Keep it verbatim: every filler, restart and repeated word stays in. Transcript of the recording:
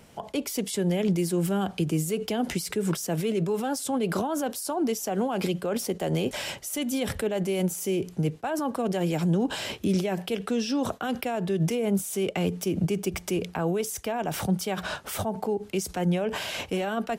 exceptionnel des ovins et des équins, puisque vous le savez, les bovins sont les grands absents des salons agricoles cette année. C'est dire que la D N C n'est pas encore derrière nous. Il y a quelques jours, un cas de D N C a été détecté à Huesca, à la frontière franco-espagnole, et a impacté